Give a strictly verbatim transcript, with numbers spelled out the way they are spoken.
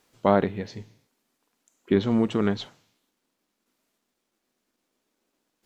pares y así. Pienso mucho en eso.